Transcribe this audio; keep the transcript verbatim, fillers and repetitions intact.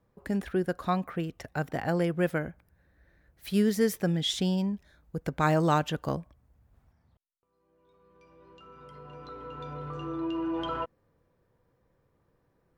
broken through the concrete of the L A River, fuses the machine with the biological.